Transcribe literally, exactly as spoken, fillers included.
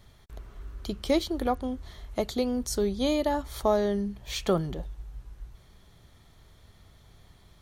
Die Kirchenglocken erklingen zu jeder vollen Stunde.